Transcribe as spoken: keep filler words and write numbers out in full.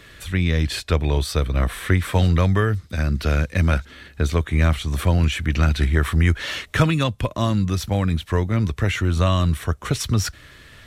three eight double oh seven, our free phone number, and uh, Emma is looking after the phone. She'd be glad to hear from you. Coming up on this morning's programme, the pressure is on for Christmas